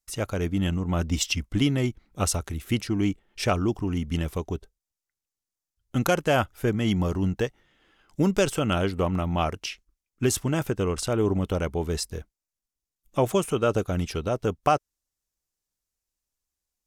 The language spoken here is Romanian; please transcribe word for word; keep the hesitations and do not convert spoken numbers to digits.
perfecția care vine în urma disciplinei, a sacrificiului și a lucrului bine făcut. În cartea Femei mărunte, un personaj, doamna March, le spunea fetelor sale următoarea poveste. Au fost odată ca niciodată patru